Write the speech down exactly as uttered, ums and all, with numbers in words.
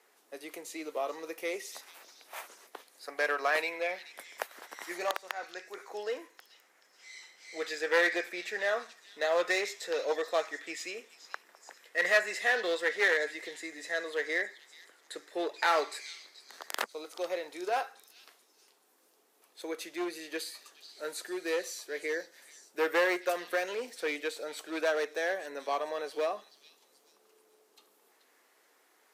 As you can see, the bottom of the case, some better lining there. You can also have liquid cooling, which is a very good feature now nowadays to overclock your P C. And it has these handles right here, as you can see, these handles right here to pull out. So let's go ahead and do that. So what you do is you just unscrew this right here. They're very thumb friendly, so you just unscrew that right there and the bottom one as well.